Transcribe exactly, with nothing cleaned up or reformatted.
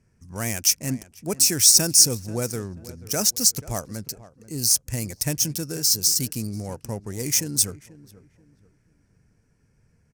branch. And what's your sense of whether the Justice Department is paying attention to this, is seeking more appropriations, or?